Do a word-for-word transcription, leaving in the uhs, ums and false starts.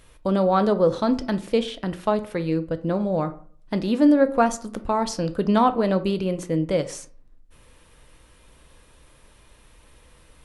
Onawandah will hunt and fish and fight for you, but no more. And even the request of the parson could not win obedience in this.